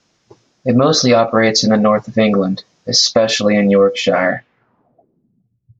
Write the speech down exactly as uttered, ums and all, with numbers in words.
It mostly operates in the north of England, especially in Yorkshire.